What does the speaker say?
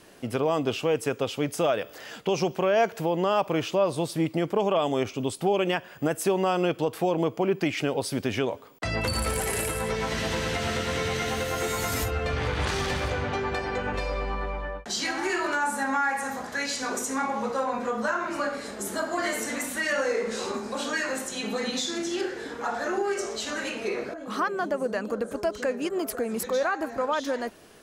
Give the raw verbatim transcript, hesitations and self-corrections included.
Нідерланди, Швеція та Швейцарія. Тож у проект вона прийшла з освітньою програмою щодо створення національної платформи політичної освіти жінок. Жінки у нас займаються фактично усіма побутовими проблемами, знаходять собі сили, можливості і вирішують їх, а керують чоловіки. Ганна Давиденко, депутатка Вінницької міської ради, впроваджує на